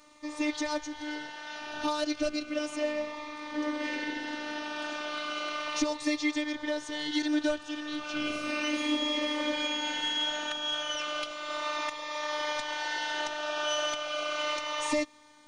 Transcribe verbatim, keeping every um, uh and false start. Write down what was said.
Zeka harika bir plase. Çok zekice bir plase. yirmi dört yirmi iki. Set